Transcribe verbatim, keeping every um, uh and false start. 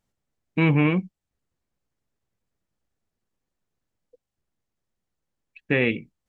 Uhum, sei.